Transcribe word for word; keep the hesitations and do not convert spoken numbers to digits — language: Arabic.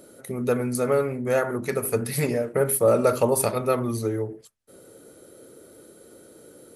لكن ده من زمان بيعملوا كده في الدنيا، فاهم؟ فقال لك خلاص احنا نعمل زيهم.